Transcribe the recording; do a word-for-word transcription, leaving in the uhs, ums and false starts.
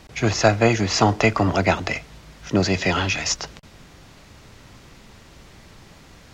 Je savais, je sentais qu'on me regardait. Je n'osais faire un geste.